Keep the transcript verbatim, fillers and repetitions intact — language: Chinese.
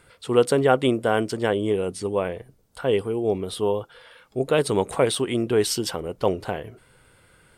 除了增加订单、增加营业额之外，他也会问我们说，我该怎么快速应对市场的动态。